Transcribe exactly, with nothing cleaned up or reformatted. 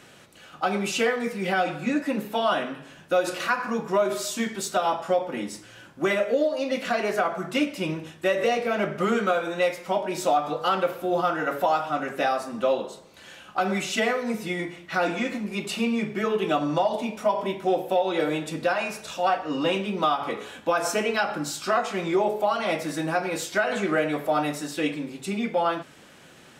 I'm going to be sharing with you how you can find those capital growth superstar properties where all indicators are predicting that they're going to boom over the next property cycle under four hundred thousand dollars or five hundred thousand dollars. I'm going to be sharing with you how you can continue building a multi-property portfolio in today's tight lending market by setting up and structuring your finances and having a strategy around your finances so you can continue buying